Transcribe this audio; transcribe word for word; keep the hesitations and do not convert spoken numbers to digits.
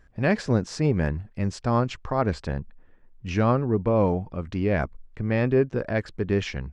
An excellent seaman and staunch Protestant, Jean Ribaut of Dieppe, commanded the expedition.